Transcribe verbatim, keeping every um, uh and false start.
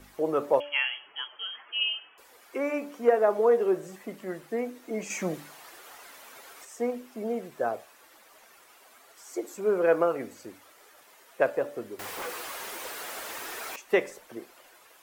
pour ne pas... Et qui, à la moindre difficulté, échoue. C'est inévitable. Si tu veux vraiment réussir ta perte de poids, je t'explique.